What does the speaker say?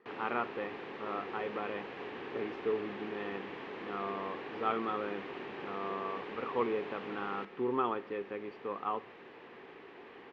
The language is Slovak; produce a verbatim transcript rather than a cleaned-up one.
Arate, Aibare. Takisto uvidíme zaujímavé vrcholy etap na Tourmalete, takisto Alp